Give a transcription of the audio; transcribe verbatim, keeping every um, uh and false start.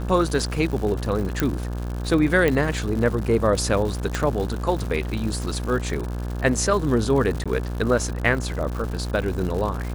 supposed us capable of telling the truth, so we very naturally never gave ourselves the trouble to cultivate a useless virtue, and seldom resorted to it unless it answered our purpose better than a lie.